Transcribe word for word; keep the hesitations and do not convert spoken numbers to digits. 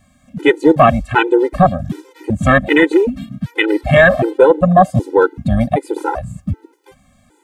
Gives your body time to recover, conserve energy, and repair and build the muscles work during exercise.